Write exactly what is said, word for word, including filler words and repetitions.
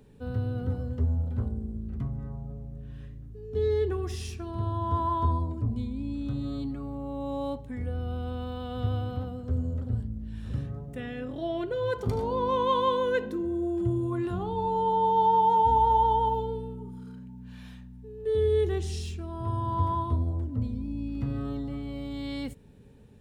Ni nos chants, ni nos pleurs, tairont notre douleur, ni les chants.